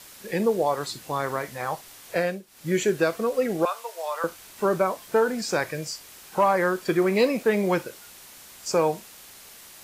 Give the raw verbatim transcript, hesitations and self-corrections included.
in the water supply right now, and you should definitely run the water for about thirty seconds prior to doing anything with it. So